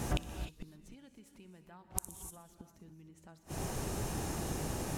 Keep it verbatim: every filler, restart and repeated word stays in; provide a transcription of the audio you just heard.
financirati, s time da u suglasnosti od ministarstva